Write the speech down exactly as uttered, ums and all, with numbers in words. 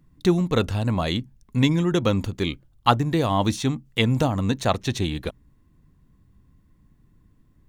ഏറ്റവും പ്രധാനമായി നിങ്ങളുടെ ബന്ധത്തിൽ അതിന്റെ ആവശ്യം എന്താണെന്ന് ചർച്ച ചെയ്യുക